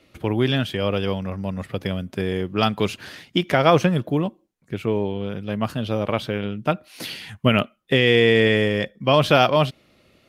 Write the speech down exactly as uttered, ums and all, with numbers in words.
por Williams y ahora lleva unos monos prácticamente blancos y cagados en el culo. Que eso, la imagen esa de Russell tal. Bueno, eh, vamos a... Vamos